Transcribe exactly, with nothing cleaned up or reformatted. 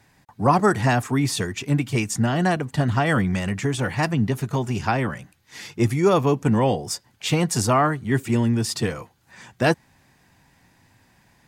Robert Half research indicates nine out of ten hiring managers are having difficulty hiring. If you have open roles, chances are you're feeling this too. That's